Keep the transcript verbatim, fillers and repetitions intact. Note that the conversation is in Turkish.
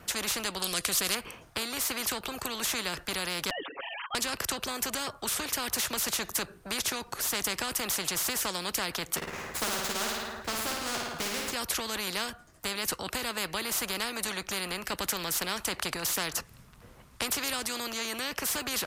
alışverişinde bulunmak üzere elli sivil toplum kuruluşuyla bir araya geldi. Ancak toplantıda usul tartışması çıktı. Birçok S T K temsilcisi salonu terk etti. Sanatçılar taslakla devlet tiyatrolarıyla Devlet Opera ve Balesi Genel Müdürlüklerinin kapatılmasına tepki gösterdi. N T V Radyo'nun yayını kısa bir